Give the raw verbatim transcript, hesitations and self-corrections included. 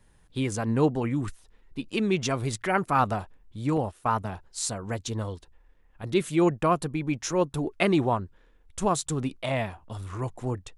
He is a noble youth, the image of his grandfather, your father, Sir Reginald. And if your daughter be betrothed to anyone, 'twas to the heir of Rookwood.